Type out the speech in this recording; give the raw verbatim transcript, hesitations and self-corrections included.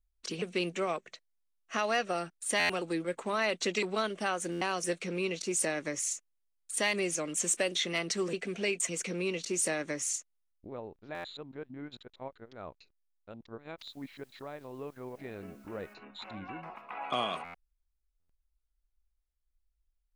have been dropped. However, Sam will be required to do one thousand hours of community service. Sam is on suspension until he completes his community service. Well, that's some good news to talk about. And perhaps we should try the logo again. Right, Steven? Ah. Uh.